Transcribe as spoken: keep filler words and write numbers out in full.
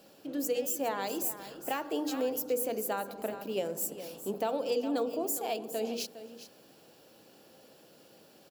e duzentos reais para atendimento especializado para criança. Então, ele não consegue. Então, a gente